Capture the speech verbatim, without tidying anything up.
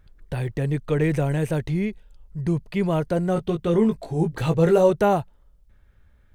टायटॅनिककडे जाण्यासाठी डुबकी मारताना तो तरुण खूप घाबरला होता.